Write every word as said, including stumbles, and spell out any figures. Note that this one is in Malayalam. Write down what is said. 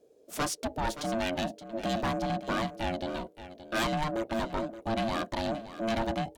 ഫസ്റ്റ് പോസ്റ്റിന് വേണ്ടി ദീപാഞ്ജലി പാട്ട് എഴുതുന്നു. ആലിയ ഭട്ടിനൊപ്പം ഒരു യാത്രയും നിരവധി